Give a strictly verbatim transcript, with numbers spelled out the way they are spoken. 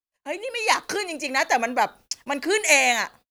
เฮ้ย นี่ไม่อยากขึ้นจริง ๆ นะ แต่มันแบบ มันขึ้นเองอะ